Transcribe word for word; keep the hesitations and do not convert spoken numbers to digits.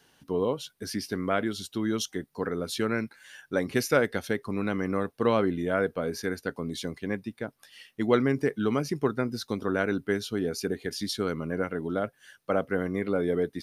tipo dos. Existen varios estudios que correlacionan la ingesta de café con una menor probabilidad de padecer esta condición genética. Igualmente, lo más importante es controlar el peso y hacer ejercicio de manera regular para prevenir la diabetes